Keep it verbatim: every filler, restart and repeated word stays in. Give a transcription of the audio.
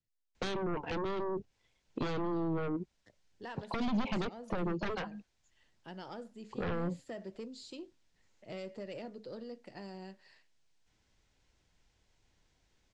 وامان يعني. لا بس كل انا دي مش حاجات قصدي كده. بنطلع. انا قصدي في آه، ناس بتمشي، آه، تلاقيها بتقولك آه،